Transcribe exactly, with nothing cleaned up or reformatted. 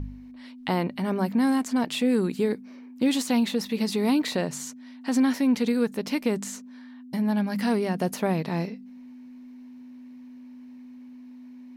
And and I'm like, no, that's not true. You're you're just anxious because you're anxious. It has nothing to do with the tickets. And then I'm like, oh yeah, that's right. I